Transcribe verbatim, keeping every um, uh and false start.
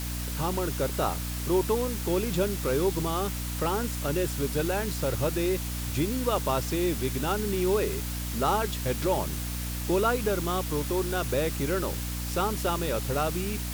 અથામણ કરતા, proton collision પ્રયોગમાં, France અને સ્વિટ્ઝરલેન્ડ સરહદે, જીનીવા પાસે, વિજ્ઞાનીઓએ, લાર્જ હેડ્રોન, કોલાઇડરમાં પ્રોટોનના બે કિરણો, સામસામે અથડાવી,